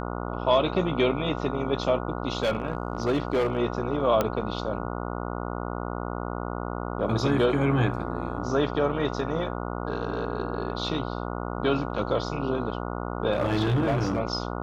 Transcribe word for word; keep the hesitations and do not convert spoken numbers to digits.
Harika bir görme yeteneği ve çarpık dişler mi? Zayıf görme yeteneği ve harika dişler mi? Ya zayıf gö- görme yeteneği. Yani. Zayıf görme yeteneği ee, şey gözlük takarsın düzelir. Veya aynen şey, lens lens.